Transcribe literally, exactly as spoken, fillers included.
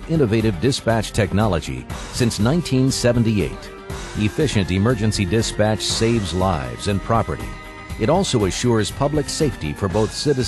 innovative dispatch technology since nineteen seventy-eight. Efficient emergency dispatch saves lives and property. It also assures public safety for both citizens